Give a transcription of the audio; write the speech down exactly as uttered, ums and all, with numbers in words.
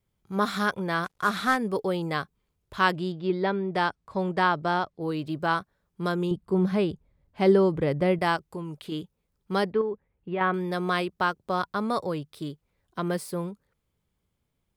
ꯃꯍꯥꯛꯅ ꯑꯍꯥꯟꯕ ꯑꯣꯏꯅ ꯐꯥꯒꯤꯒꯤ ꯂꯝꯗ ꯈꯣꯡꯗꯥꯕ ꯑꯣꯏꯔꯤꯕ ꯃꯃꯤ ꯀꯨꯝꯍꯩ ꯍꯦꯂꯣ ꯕ꯭ꯔꯗꯔꯗ ꯀꯨꯝꯈꯤ, ꯃꯗꯨ ꯌꯥꯝꯅ ꯃꯥꯏ ꯄꯥꯛꯄ ꯑꯃ ꯑꯣꯏꯈꯤ ꯑꯃꯁꯨꯡ